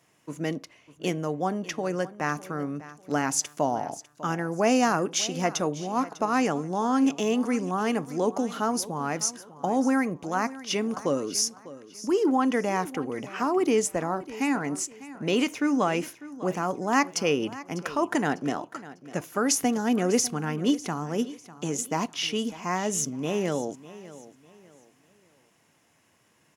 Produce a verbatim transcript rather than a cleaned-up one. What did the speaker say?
movement in the one-toilet bathroom last fall. On her way out, she had to walk by a long, angry line of local housewives, all wearing black gym clothes. We wondered afterward how it is that our parents made it through life without Lactaid and coconut milk. The first thing I notice when I meet Dolly is that she has nails.